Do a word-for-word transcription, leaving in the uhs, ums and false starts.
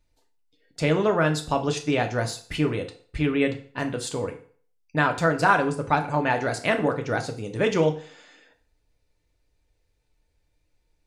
Taylor Lorenz published the address, period. Period. End of story. Now, it turns out it was the private home address and work address of the individual.